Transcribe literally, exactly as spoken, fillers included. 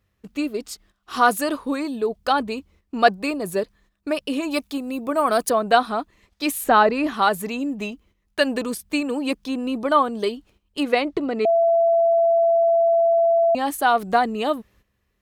ਗਿਣਤੀ ਵਿੱਚ ਹਾਜ਼ਰ ਹੋਏ ਲੋਕਾਂ ਦੇ ਮੱਦੇਨਜ਼ਰ, ਮੈਂ ਇਹ ਯਕੀਨੀ ਬਣਾਉਣਾ ਚਾਹੁੰਦਾ ਹਾਂ ਕੀ ਸਾਰੇ ਹਾਜ਼ਰੀਨ ਦੀ ਤੰਦਰੁਸਤੀ ਨੂੰ ਯਕੀਨੀ ਬਣਾਉਣ ਲਈ ਇਵੈਂਟ ਮੈਨੇਜਰ ਦੀਆਂ ਸਾਵਧਾਨੀਆਂ